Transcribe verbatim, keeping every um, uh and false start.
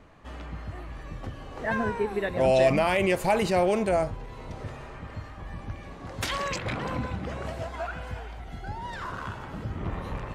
Der andere geht wieder in die Oh nein, hier falle ich ja runter.